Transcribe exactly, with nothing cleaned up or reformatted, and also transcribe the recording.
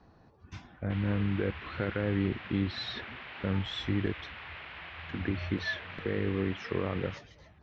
Ananda Bhairavi is considered to be his favorite raga.